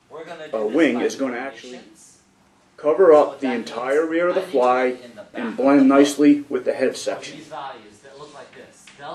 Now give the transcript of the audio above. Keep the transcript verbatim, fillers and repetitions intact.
uh, wing is going to actually cover up the entire rear of the fly and blend nicely with the head section.